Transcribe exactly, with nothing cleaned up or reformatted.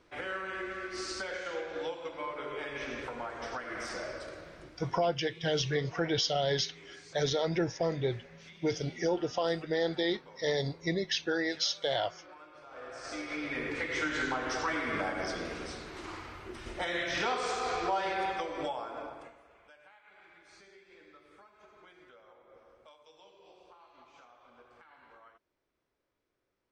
Very special locomotive engine for my train set. The project has been criticized as underfunded, with an ill-defined mandate and inexperienced staff. Seen in pictures in my train magazines. And just like the one that happened to be sitting in the front window of the local hobby shop in the town where I